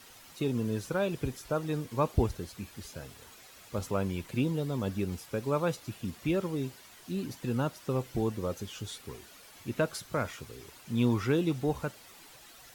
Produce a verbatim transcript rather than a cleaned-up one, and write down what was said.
Термин «Израиль» представлен в апостольских писаниях. Послание к римлянам, одиннадцатая глава, стихи первый и с тринадцатого по двадцать шестой. Итак, спрашиваю, неужели Бог от...